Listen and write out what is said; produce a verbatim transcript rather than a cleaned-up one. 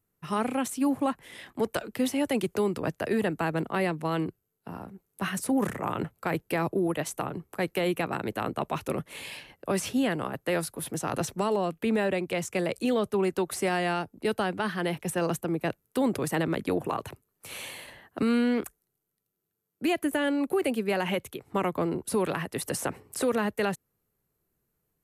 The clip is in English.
harrasjuhla, mutta kyllä se jotenkin tuntuu, että yhden päivän ajan vaan äh, vähän surraan kaikkea uudestaan, kaikkea ikävää, mitä on tapahtunut. Olisi hienoa, että joskus me saataisiin valoa pimeyden keskelle, ilotulituksia ja jotain vähän ehkä sellaista, mikä tuntuisi enemmän juhlalta. Mm, vietetään kuitenkin vielä hetki Marokon suurlähetystössä. Suurlähettiläs